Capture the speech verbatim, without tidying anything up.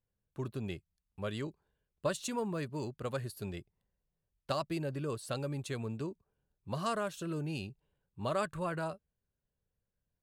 పుడుతుంది మరియు పశ్చిమం వైపు ప్రవహిస్తుంది, తాపీ నదిలో సంగమించే ముందు మహారాష్ట్రలోని మరాఠ్వాడా.